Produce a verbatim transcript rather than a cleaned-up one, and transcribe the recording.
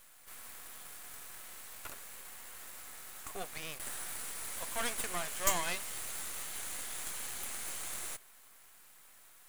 Cool bean. According to my drawing,